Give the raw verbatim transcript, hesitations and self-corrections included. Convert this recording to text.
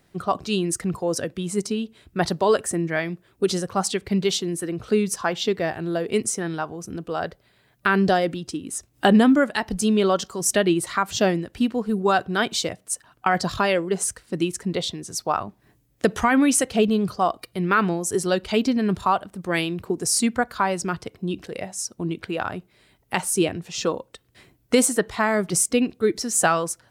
Clock genes can cause obesity, metabolic syndrome, which is a cluster of conditions that includes high sugar and low insulin levels in the blood, and diabetes. A number of epidemiological studies have shown that people who work night shifts are at a higher risk for these conditions as well. The primary circadian clock in mammals is located in a part of the brain called the suprachiasmatic nucleus, or nuclei, S C N for short. This is a pair of distinct groups of cells